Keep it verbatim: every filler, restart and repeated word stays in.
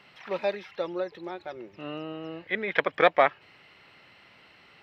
sepuluh hari sudah mulai dimakan. Hmm, ini dapat berapa?